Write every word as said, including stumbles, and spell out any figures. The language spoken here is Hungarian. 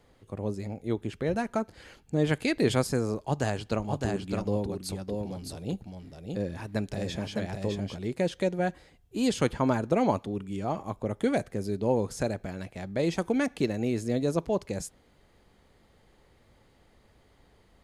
akkor hoz ilyen jó kis példákat. Na és a kérdés az, hogy ez az adás dramaturgia dolgot szoktuk mondani. mondani. Ö, hát nem teljesen saját tollunkkal lékeskedve. És hogyha már dramaturgia, akkor a következő dolgok szerepelnek ebbe, és akkor meg kéne nézni, hogy ez a podcast